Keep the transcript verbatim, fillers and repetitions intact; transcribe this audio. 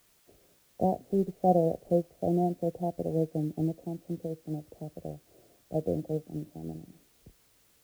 That freed Frederick praised financial capitalism and the concentration of capital by bankers and feminists.